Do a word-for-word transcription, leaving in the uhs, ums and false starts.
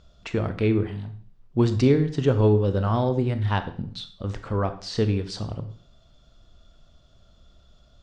to Ark Abraham, was dearer to Jehovah than all the inhabitants of the corrupt city of Sodom.